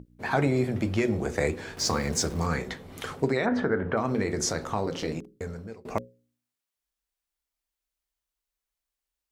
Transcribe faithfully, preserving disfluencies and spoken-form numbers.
How do you even begin with a science of mind? Well, the answer that had dominated psychology in the middle part